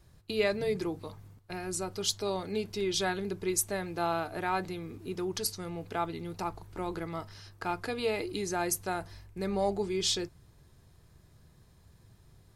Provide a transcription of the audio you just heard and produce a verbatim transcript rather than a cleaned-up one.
I jedno i drugo. E, zato što niti želim da pristajem da radim i da učestvujem u pravljenju takvog programa kakav je i zaista ne mogu više